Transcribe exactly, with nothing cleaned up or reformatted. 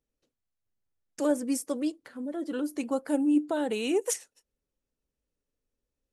¿Tú has visto mi cámara? Yo los tengo acá en mi pared.